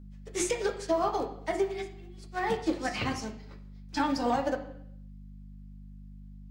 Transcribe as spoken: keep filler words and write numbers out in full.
But the set looks so old, as if it hasn't been used for ages. Well, it hasn't. Tom's all over the...